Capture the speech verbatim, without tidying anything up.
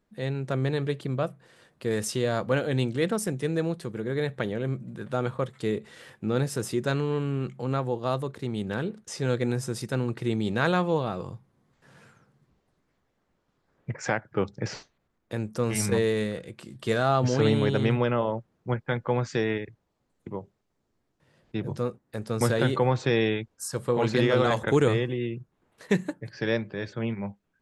en, también en Breaking Bad, que decía, bueno, en inglés no se entiende mucho, pero creo que en español em- da mejor que no necesitan un, un abogado criminal, sino que necesitan un criminal abogado. Exacto, eso mismo, Entonces, que- quedaba eso mismo. Y también, muy... bueno, muestran cómo se, tipo, tipo, Entonces, entonces muestran ahí cómo se, se fue cómo se volviendo liga al con lado el oscuro. cartel y excelente, eso mismo.